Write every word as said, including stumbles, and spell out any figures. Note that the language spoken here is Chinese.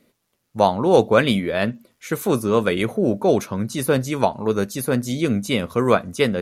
网络管理员是负责维护构成计算机网络的计算机硬件和软件的